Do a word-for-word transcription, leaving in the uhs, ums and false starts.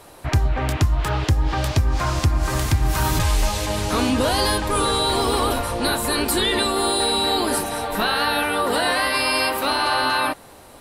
I'm bulletproof, nothing to lose. Fire